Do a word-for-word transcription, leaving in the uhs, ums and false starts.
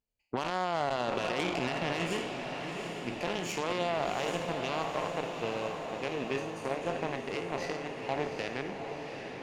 وانا بلاقي ان احنا ننزل نتكلم شويه، عايز افهم دماغك اكتر في مجال البيزنس، وعايز افهم انت ايه المشروع اللي انت حابب تعمله